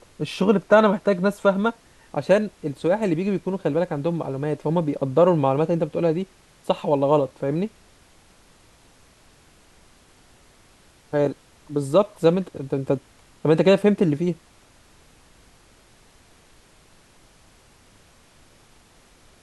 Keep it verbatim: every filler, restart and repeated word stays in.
الشغل بتاعنا محتاج ناس فاهمه، عشان السياح اللي بيجي بيكونوا خلي بالك عندهم معلومات، فهم بيقدروا المعلومات اللي انت بتقولها دي صح ولا غلط، فاهمني؟ هي- بالظبط زي ما انت انت انت طب انت كده فهمت اللي فيه.